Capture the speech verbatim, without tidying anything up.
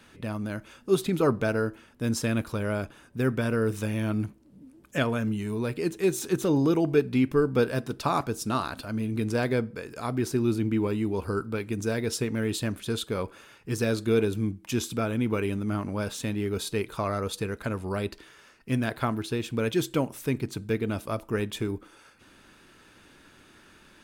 down there. Those teams are better than Santa Clara. They're better than L M U. Like it's it's it's a little bit deeper, but at the top it's not. I mean, Gonzaga, obviously losing B Y U will hurt, but Gonzaga, Saint Mary's, San Francisco is as good as just about anybody in the Mountain West. San Diego State, Colorado State are kind of right in that conversation, but I just don't think it's a big enough upgrade to